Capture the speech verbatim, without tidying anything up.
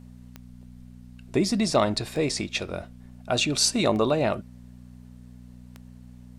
These are designed to face each other, as you'll see on the layout.